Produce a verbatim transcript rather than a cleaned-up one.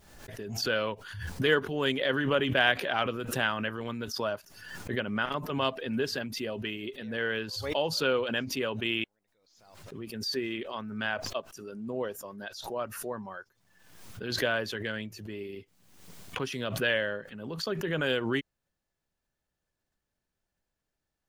So they're pulling everybody back out of the town, everyone that's left. They're going to mount them up in this M T L B, and there is also an M T L B that we can see on the map up to the north on that squad four mark. Those guys are going to be pushing up there, and it looks like they're going to re-